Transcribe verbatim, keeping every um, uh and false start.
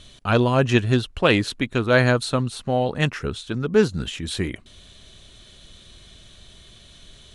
I lodge at his place because I have some small interest in the business, you see.